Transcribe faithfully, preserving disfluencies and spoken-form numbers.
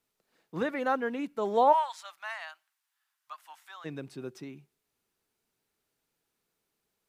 living underneath the laws of man, but fulfilling them to the T.